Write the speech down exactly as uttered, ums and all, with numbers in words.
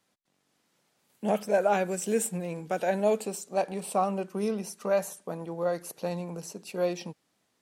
Not that I was listening, but I noticed that you sounded really stressed when you were explaining the situation.